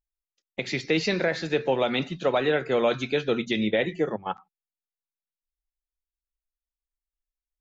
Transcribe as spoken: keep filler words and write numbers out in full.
Existeixen restes de poblament i troballes arqueològiques d'origen ibèric i romà.